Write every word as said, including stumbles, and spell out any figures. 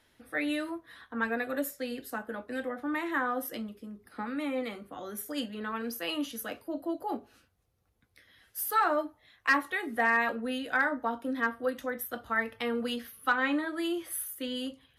for you. I'm not gonna go to sleep, so I can open the door from my house and you can come in and fall asleep. You know what I'm saying? She's like, cool, cool, cool. So after that, we are walking halfway towards the park and we finally see